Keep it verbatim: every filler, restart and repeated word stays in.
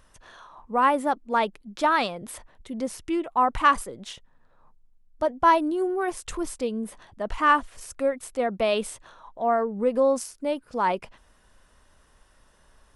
rise up like giants to dispute our passage. But by numerous twistings the path skirts their base, or wriggles snake-like